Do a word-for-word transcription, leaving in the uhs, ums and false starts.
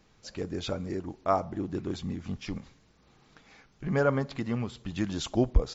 que é de janeiro a abril de dois mil e vinte e um. Primeiramente, queríamos pedir desculpas